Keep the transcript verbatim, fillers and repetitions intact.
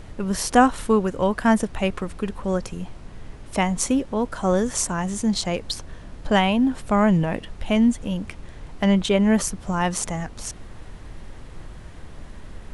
It was stuffed full with all kinds of paper of good quality. Fancy, all colours, sizes and shapes, plain, foreign note, pens, ink, and a generous supply of stamps.